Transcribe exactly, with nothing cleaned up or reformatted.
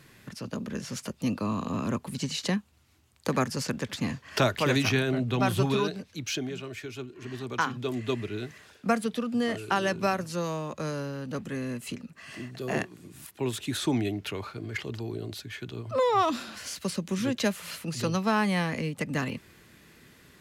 bardzo dobry z ostatniego roku. Widzieliście? To bardzo serdecznie Tak, polecam. Ja widziałem Dom bardzo zły trudny. I przymierzam się, żeby, żeby zobaczyć A. Dom dobry. Bardzo trudny, ale bardzo e, dobry film. Do e, polskich sumień trochę, myślę, odwołujących się do... No, sposobu życia, funkcjonowania do... i tak dalej.